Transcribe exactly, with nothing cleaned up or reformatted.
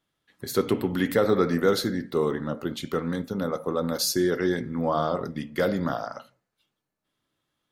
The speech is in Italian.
È stato pubblicato da diversi editori, ma principalmente nella collana serie noir di Gallimard.